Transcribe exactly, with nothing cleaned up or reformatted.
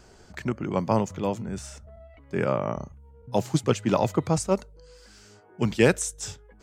Knüppel über den Bahnhof gelaufen ist, der auf Fußballspieler aufgepasst hat. Und jetzt